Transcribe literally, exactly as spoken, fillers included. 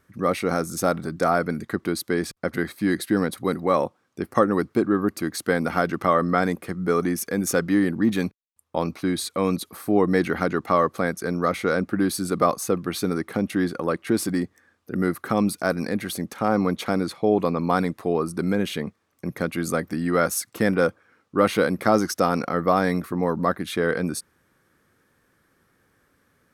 Russia has decided to dive into the crypto space after a few experiments went well. They've partnered with BitRiver to expand the hydropower mining capabilities in the Siberian region. OnPlus owns four major hydropower plants in Russia and produces about seven percent of the country's electricity. Their move comes at an interesting time when China's hold on the mining pool is diminishing, and countries like the U S, Canada, Russia, and Kazakhstan are vying for more market share in this.